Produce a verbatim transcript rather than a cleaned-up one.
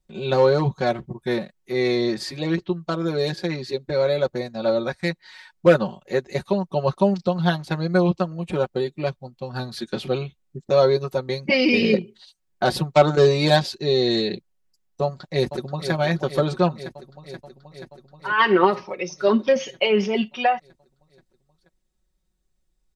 La voy a buscar porque eh, sí la he visto un par de veces y siempre vale la pena. La verdad es que, bueno, es, es con- como es con Tom Hanks, a mí me gustan mucho las películas con Tom Hanks y casual. Estaba viendo también eh, Sí, hace un par de días, eh, Tom, este, ¿cómo se llama esta? Forrest Gump. ah, no, Forrest Gump es, es el clásico.